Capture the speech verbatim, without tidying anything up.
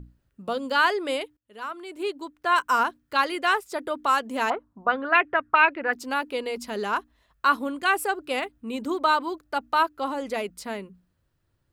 बंगालमे रामनिधि गुप्ता आ कालिदास चट्टोपाध्याय बंगला टप्पाक रचना कयने छलाह आ हुनकासभकेँ निधु बाबूक तप्पा कहल जाइत छनि।